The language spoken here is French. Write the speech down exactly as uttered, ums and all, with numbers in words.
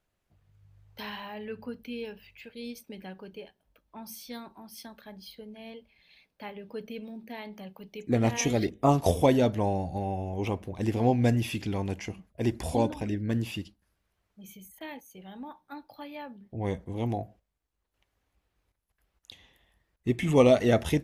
T'as le côté euh, futuriste, mais t'as le côté ancien, ancien traditionnel. T'as le côté montagne, t'as le côté La nature, elle plage. est incroyable en, en- au Japon. Elle est vraiment magnifique, leur nature. Elle est propre, elle Non, est magnifique. mais c'est ça, c'est vraiment incroyable. Ouais, vraiment. Et puis voilà. Et après,